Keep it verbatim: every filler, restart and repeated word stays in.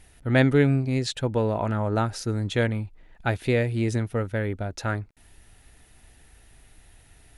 Remembering his trouble on our last southern journey, I fear he is in for a very bad time.